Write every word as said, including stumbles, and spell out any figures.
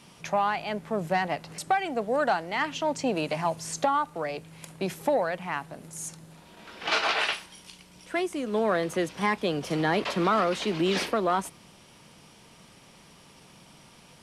Try and prevent it. Spreading the word on national T V to help stop rape before it happens. Tracy Lawrence is packing tonight. Tomorrow she leaves for Los Angeles.